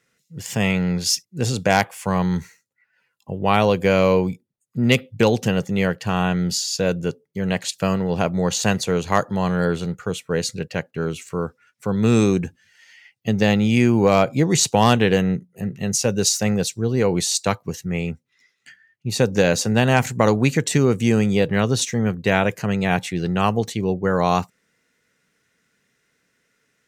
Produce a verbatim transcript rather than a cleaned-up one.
things. This is back from a while ago. Nick Bilton at the New York Times said that your next phone will have more sensors, heart monitors, and perspiration detectors for, for mood. And then you uh, you responded and, and and said this thing that's really always stuck with me. You said this, and then after about a week or two of viewing yet another stream of data coming at you, the novelty will wear off.